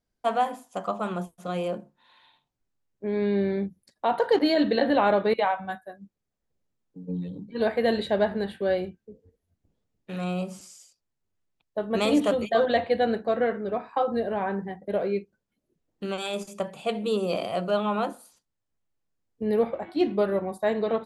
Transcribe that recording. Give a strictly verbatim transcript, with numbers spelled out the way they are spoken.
شبه الثقافة المصرية. امم اعتقد هي البلاد العربية عامة، مم. هي الوحيدة اللي شبهنا شوية. ماشي. طب ما تيجي ماشي طب نشوف ايه. دولة كده نقرر نروحها ونقرا عنها، ايه رأيك؟ ماشي طب تحبي برا مصر؟ نروح اكيد بره مصر، تعالي نجرب